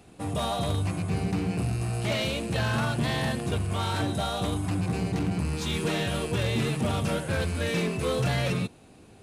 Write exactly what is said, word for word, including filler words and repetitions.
Love came down and took my love. She went away from her earthly